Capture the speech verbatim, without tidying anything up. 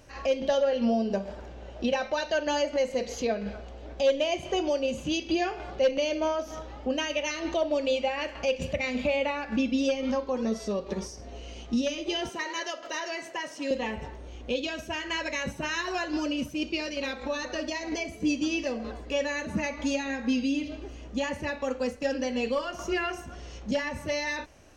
en todo el mundo. Irapuato no es la excepción. En este municipio tenemos una gran comunidad extranjera viviendo con nosotros. Y ellos han adoptado esta ciudad. Ellos han abrazado al municipio de Irapuato y han decidido quedarse aquí a vivir, ya sea por cuestión de negocios, ya sea